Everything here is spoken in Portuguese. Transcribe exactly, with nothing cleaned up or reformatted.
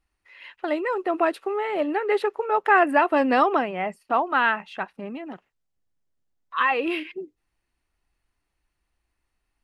Falei, não, então pode comer. Ele, não, deixa eu comer o casal. Eu falei, não, mãe, é só o macho, a fêmea não. Aí,